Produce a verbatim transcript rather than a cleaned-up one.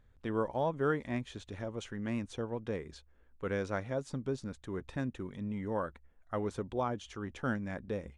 They were all very anxious to have us remain several days, but as I had some business to attend to in New York, I was obliged to return that day.